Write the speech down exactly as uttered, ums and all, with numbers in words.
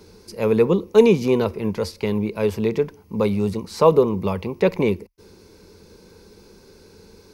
available, any gene of interest can be isolated by using Southern blotting technique.